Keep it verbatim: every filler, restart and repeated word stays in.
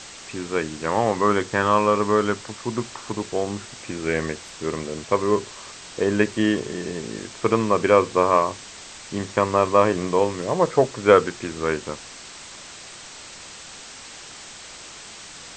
pizza yiyeceğim ama böyle kenarları böyle pufuduk pufuduk olmuş bir pizza yemek istiyorum dedim. Tabii o eldeki fırınla biraz daha imkanlar dahilinde olmuyor ama çok güzel bir pizzaydı.